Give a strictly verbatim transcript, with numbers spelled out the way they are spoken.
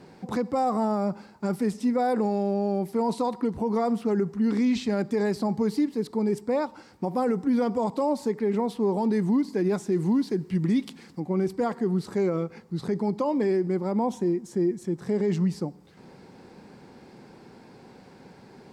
On prépare un, un festival, on fait en sorte que le programme soit le plus riche et intéressant possible, c'est ce qu'on espère. Mais enfin, le plus important, c'est que les gens soient au rendez-vous, c'est-à-dire c'est vous, c'est le public. Donc on espère que vous serez, euh, vous serez contents, mais, mais vraiment, c'est, c'est, c'est très réjouissant.